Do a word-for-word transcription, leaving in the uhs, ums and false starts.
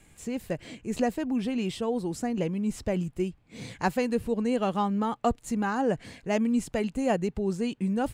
et cela fait bouger les choses au sein de la municipalité. Afin de fournir un rendement optimal, la municipalité a déposé une offre